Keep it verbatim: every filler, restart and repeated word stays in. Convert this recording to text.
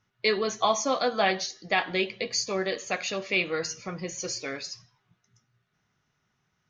It was also alleged that Lake extorted sexual favors from his sisters.